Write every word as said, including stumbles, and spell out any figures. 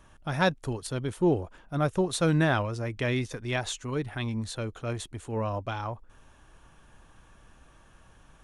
I had thought so before, and I thought so now as I gazed at the asteroid hanging so close before our bow.